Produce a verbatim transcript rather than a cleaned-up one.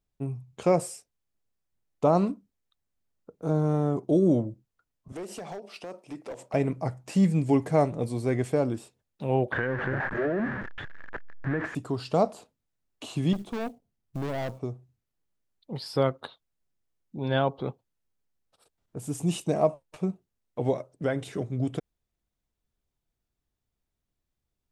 Hm, krass. Dann, äh, oh. Welche Hauptstadt liegt auf einem aktiven Vulkan, also sehr gefährlich? Okay, okay. Rom, Mexiko-Stadt, Quito, Neapel. Ich sag Neapel. Es ist nicht Neapel, aber wäre eigentlich auch ein guter